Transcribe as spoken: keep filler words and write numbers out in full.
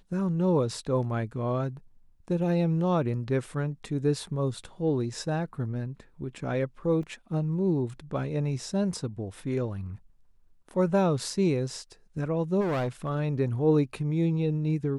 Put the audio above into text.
Thou knowest, O my God, that I am not indifferent to this most holy sacrament, which I approach unmoved by any sensible feeling. For Thou seest that although I find in Holy Communion neither